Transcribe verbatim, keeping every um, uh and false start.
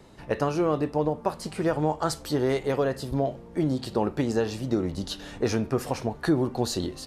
est un jeu indépendant particulièrement inspiré et relativement unique dans le paysage vidéoludique, et je ne peux franchement que vous le conseiller.